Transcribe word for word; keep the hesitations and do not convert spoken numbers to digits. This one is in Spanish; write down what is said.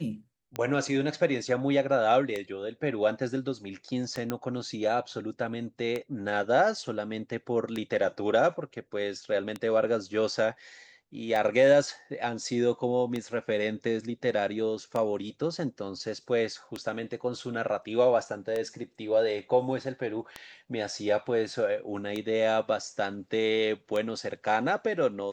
Bueno, ha sido una experiencia muy agradable. Yo del Perú antes del dos mil quince no conocía absolutamente nada, solamente por literatura, porque pues realmente Vargas Llosa y Arguedas han sido como mis referentes literarios favoritos. Entonces pues justamente con su narrativa bastante descriptiva de cómo es el Perú, me hacía pues eh, una idea bastante, bueno, cercana, pero no